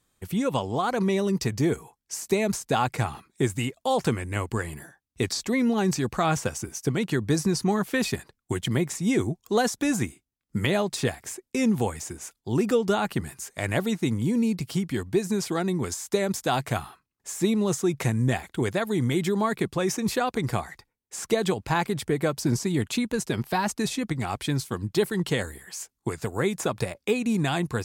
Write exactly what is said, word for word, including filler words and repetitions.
If you have a lot of mailing to do, Stamps dot com is the ultimate no-brainer. It streamlines your processes to make your business more efficient, which makes you less busy. Mail checks, invoices, legal documents, and everything you need to keep your business running with Stamps dot com. Seamlessly connect with every major marketplace and shopping cart. Schedule package pickups and see your cheapest and fastest shipping options from different carriers, with rates up to eighty-nine percent